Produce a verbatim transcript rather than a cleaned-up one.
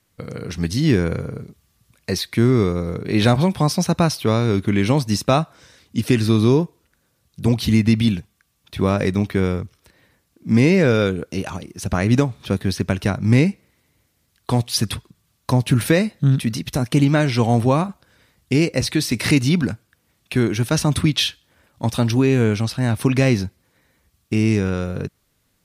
euh, je me dis, euh, est-ce que... Euh, et j'ai l'impression que pour l'instant, ça passe, tu vois, que les gens se disent pas, il fait le zozo, donc il est débile, tu vois, et donc... Euh, mais, euh, et, alors, ça paraît évident, tu vois, que c'est pas le cas, mais quand, c'est t- quand tu le fais, mmh. tu te dis, putain, quelle image je renvoie, et est-ce que c'est crédible que je fasse un Twitch en train de jouer, euh, j'en sais rien, à Fall Guys, et... Euh,